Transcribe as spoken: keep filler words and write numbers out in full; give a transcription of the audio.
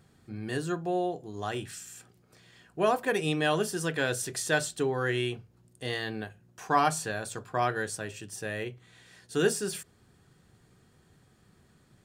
Miserable life. Well, I've got an email. This is like a success story in process or progress, I should say. So this is